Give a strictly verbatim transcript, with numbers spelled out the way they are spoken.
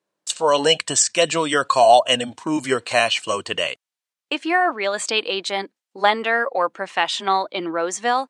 For a link to schedule your call and improve your cash flow today. If you're a real estate agent, lender, or professional in Roseville,